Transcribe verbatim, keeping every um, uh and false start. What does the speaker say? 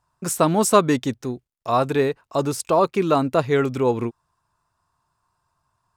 ನಂಗ್ ಸಮೋಸ ಬೇಕಿತ್ತು, ಆದ್ರೆ ಅದು ಸ್ಟಾಕಿಲ್ಲ ಅಂತ ಹೇಳುದ್ರು ಅವ್ರು.